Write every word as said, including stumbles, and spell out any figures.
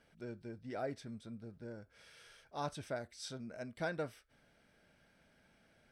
the, the, the items and the, the artifacts and, and kind of